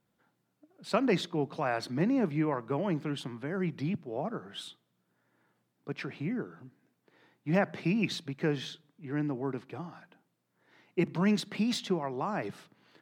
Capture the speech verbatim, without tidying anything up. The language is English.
Sunday school class, many of you are going through some very deep waters, but you're here. You have peace because you're in the Word of God. It brings peace to our life